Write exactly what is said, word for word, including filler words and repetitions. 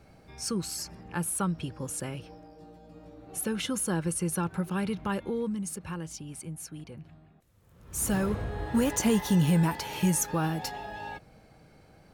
S U S, as some people say. Social services are provided by all municipalities in Sweden. So, we're taking him at his word.